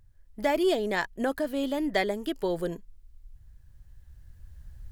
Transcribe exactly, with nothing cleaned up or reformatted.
దఱియైన నొకవేళఁ దలఁగి పోవున్